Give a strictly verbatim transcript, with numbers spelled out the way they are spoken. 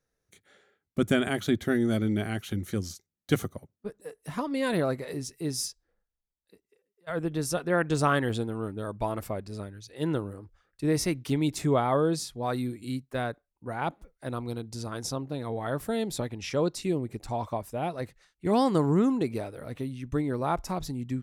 but then actually turning that into action feels difficult. But uh, help me out here. Like, is is are the desi- there are designers in the room? There are bona fide designers in the room. Do they say, "Give me two hours while you eat that wrap, and I'm gonna design something, a wireframe, so I can show it to you, and we could talk off that"? Like, you're all in the room together. Like, you bring your laptops and you do